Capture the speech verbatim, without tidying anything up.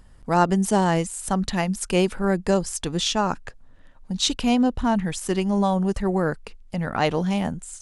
Robin's eyes sometimes gave her a ghost of a shock when she came upon her sitting alone with her work in her idle hands.